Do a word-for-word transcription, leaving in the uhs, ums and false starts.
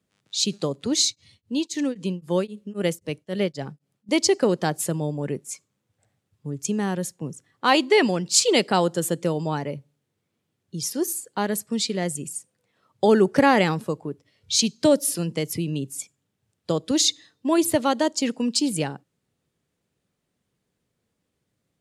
Și totuși, niciunul din voi nu respectă legea. De ce căutați să mă omorâți?" Mulțimea a răspuns: "Ai demon, cine caută să te omoare?" Iisus a răspuns și le-a zis: "O lucrare am făcut și toți sunteți uimiți. Totuși, Moise v-a dat circumcizia